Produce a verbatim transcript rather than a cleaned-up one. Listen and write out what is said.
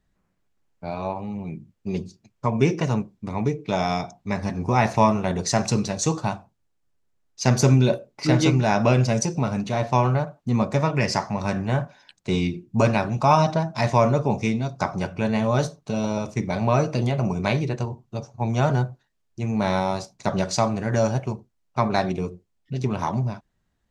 Không, mình không biết cái thông mình không biết là màn hình của iPhone là được Samsung sản xuất hả? Samsung là Đương Samsung nhiên. là bên sản xuất màn hình cho iPhone đó, nhưng mà cái vấn đề sọc màn hình đó thì bên nào cũng có hết á. iPhone nó còn khi nó cập nhật lên iOS ờ, phiên bản mới, tôi nhớ là mười mấy gì đó, tôi, tôi không nhớ nữa, nhưng mà cập nhật xong thì nó đơ hết luôn, không làm gì được, nói chung là hỏng mà.